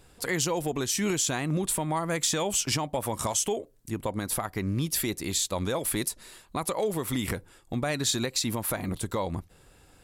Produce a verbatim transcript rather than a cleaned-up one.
Er zoveel blessures zijn, moet Van Marwijk zelfs Jean-Paul van Gastel, die op dat moment vaker niet fit is dan wel fit, laten overvliegen om bij de selectie van Feyenoord te komen.